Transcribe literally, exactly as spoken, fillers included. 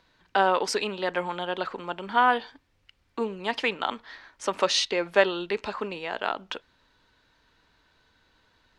Uh, och så inleder hon en relation med den här unga kvinnan som först är väldigt passionerad.